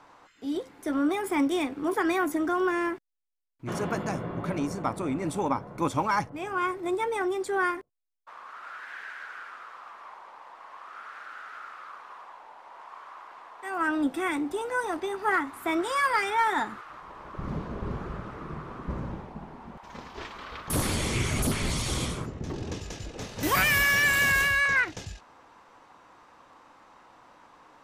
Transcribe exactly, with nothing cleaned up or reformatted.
咦，怎么没有闪电？魔法没有成功吗？你这笨蛋，我看你一次把咒语念错吧，给我重来。没有啊，人家没有念错啊。大王，你看，天空有变化，闪电要来了。 啊！